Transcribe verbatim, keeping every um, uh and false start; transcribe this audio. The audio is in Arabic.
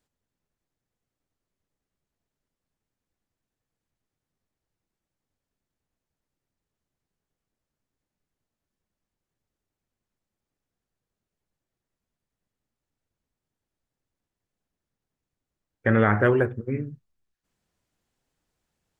كان العتاولة اتنين.